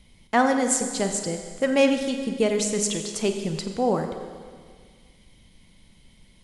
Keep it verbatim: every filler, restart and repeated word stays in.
Elena suggested that maybe he could get her sister to take him to board.